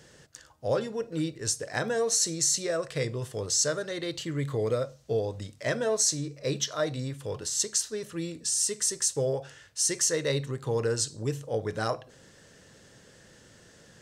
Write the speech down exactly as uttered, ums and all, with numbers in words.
All you would need is the M L C C L cable for the seven eighty-eight T recorder or the M L C H I D for the six three three, six six four, six eight eight recorders with or without